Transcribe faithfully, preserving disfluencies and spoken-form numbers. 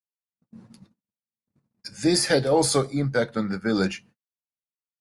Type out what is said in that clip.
This had also impact on the village.